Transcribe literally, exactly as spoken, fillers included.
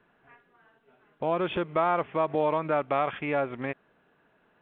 بارش برف و باران در برخی از